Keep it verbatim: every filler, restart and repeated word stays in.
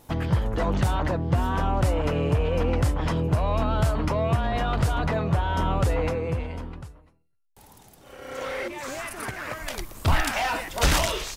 Don't talk about it. Oh boy, don't talk about it.